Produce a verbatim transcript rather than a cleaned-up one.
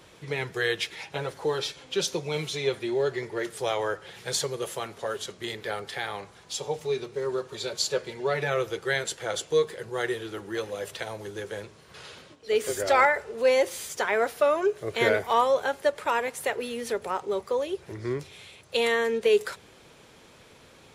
Man Bridge, and of course just the whimsy of the Oregon grape flower and some of the fun parts of being downtown. So hopefully the bear represents stepping right out of the Grants Pass book and right into the real life town we live in. They start with styrofoam, okay. and all of the products that we use are bought locally, mm-hmm. and they